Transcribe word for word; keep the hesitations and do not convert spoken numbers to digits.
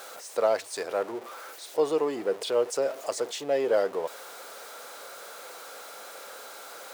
Strážci hradu zpozorují vetřelce a začínají reagovat.